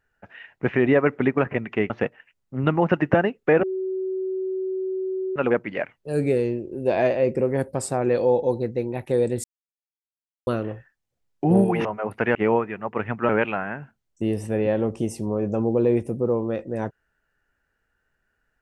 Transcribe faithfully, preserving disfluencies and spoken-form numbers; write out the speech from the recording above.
Preferiría ver películas que, que, no sé, no me gusta Titanic, pero no le voy a pillar. Ok, eh, eh, creo que es pasable. O, o que tengas que ver el humano. Uy, O, no, me gustaría, que odio, ¿no? Por ejemplo, verla, ¿eh? sí, sería loquísimo. Yo tampoco lo he visto, pero me, me da